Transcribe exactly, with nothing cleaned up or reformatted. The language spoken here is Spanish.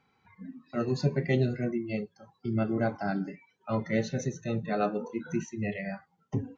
Produce pequeños rendimientos y madura tarde, aunque es resistente a la botrytis cinerea.